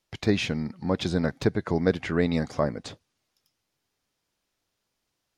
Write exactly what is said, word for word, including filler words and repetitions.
Precipitation much as in a typical Mediterranean climate.